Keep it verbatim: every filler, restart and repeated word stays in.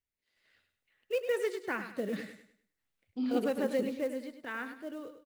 Limpeza de tártaro. Ela foi fazer limpeza de tártaro